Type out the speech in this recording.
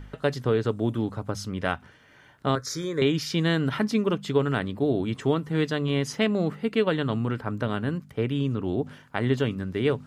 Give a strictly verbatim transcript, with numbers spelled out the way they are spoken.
까지 더해서 모두 갚았습니다. 어, 지인 A씨는 한진그룹 직원은 아니고 이 조원태 회장의 세무 회계 관련 업무를 담당하는 대리인으로 알려져 있는데요.